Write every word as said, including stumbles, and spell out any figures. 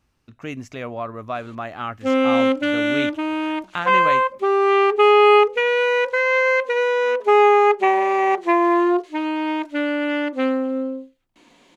Creedence Clearwater Revival, my artist of the week. Anyway.